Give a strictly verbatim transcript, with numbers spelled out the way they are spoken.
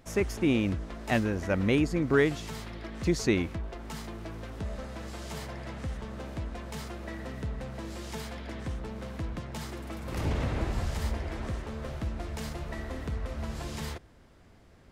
sixteen, and this amazing bridge to see.